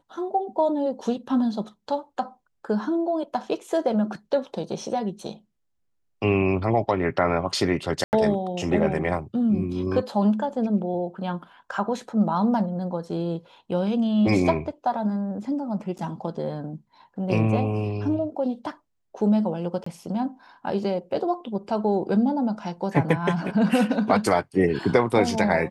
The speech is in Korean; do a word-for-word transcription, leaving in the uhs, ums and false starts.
항공권을 구입하면서부터 딱 그 항공이 딱 픽스되면 그때부터 이제 시작이지. 음, 항공권이 일단은 확실히 결제가 어, 된, 준비가 어, 되면, 음, 음, 그 전까지는 뭐 그냥 가고 싶은 마음만 있는 거지 여행이 음, 시작됐다라는 생각은 들지 않거든. 근데 이제 음, 항공권이 딱 구매가 완료가 됐으면 아, 이제 빼도 박도 못하고 웬만하면 갈 거잖아. 맞지, 맞지. 그때부터 진짜 어, 가야지.